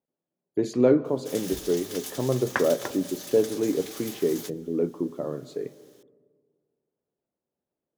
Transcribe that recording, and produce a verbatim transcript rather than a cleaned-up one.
This low-cost industry has come under threat due to steadily appreciating the local currency.